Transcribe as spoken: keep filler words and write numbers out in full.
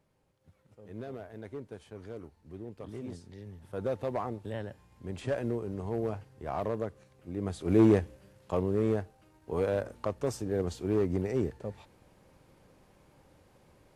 انما انك انت تشغله بدون ترخيص فده طبعا لا لا من شأنه ان هو يعرضك لمسؤوليه قانونيه وقد تصل الى مسؤوليه جنائيه طبعا.